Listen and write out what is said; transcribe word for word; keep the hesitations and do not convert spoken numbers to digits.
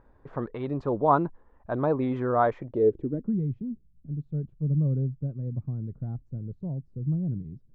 from eight until one, and my leisure I should give to recreation and to search for the motives that lay behind the crafts and assaults of my enemies.